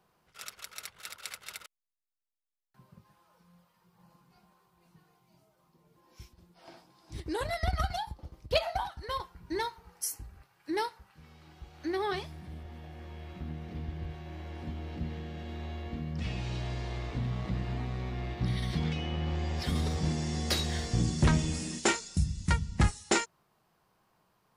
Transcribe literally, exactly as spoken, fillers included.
No, no, no, no, no. Quiero no, no, no. No, no, ¿eh?